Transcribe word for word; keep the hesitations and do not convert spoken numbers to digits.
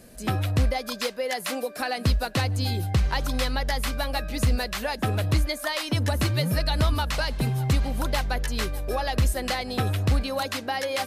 Kudaji jepera zingo kala njipakati achinyamata zipanga byuzi madragi mabusiness aili kwa sipezeka no mabaki tikuvuta pati wala kwisandani kudi wachibale ya